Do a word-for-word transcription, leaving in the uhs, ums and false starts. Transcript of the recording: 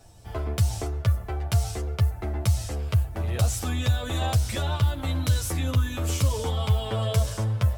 Я стояв як камінь, не схилив чола,